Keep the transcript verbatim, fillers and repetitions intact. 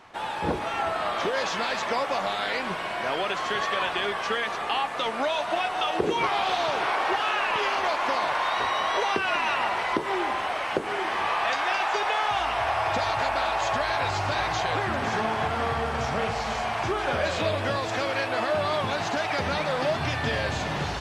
Trish, nice go behind. Now what is Trish going to do? Trish off the rope. What in the world? Oh, wow! Beautiful! Wow! And that's enough! Talk about stratisfaction. This little girl's coming into her own. Let's take another look at this.